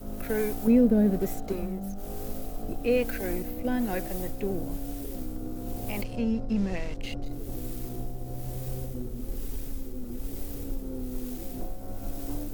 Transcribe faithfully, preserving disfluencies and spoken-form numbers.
crew wheeled over the stairs. The aircrew flung open the door, and he emerged.